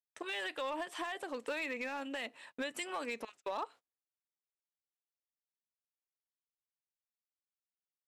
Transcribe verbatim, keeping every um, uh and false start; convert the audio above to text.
투명해질까 살짝 걱정이 되긴 하는데 왜 찍먹이 더 좋아?